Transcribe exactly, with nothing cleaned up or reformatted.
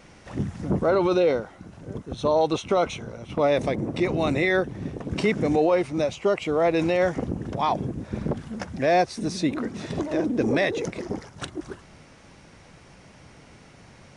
Right over there. It's all the structure. That's why if I can get one here, keep him away from that structure right in there. Wow. That's the secret. That's the magic.